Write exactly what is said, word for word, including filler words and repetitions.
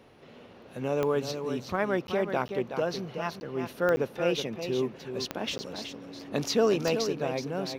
In other words, the primary care doctor doesn't have to refer the patient to a specialist until he makes the diagnosis.